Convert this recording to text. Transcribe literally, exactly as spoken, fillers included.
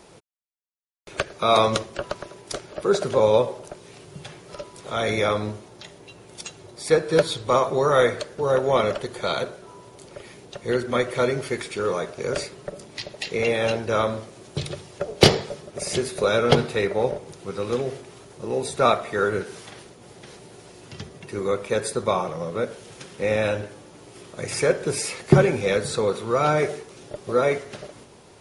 Um, first of all, I um, set this about where I where I want it to cut. Here's my cutting fixture like this, and um, it sits flat on the table with a little a little stop here to to uh, catch the bottom of it, and I set this cutting head so it's right right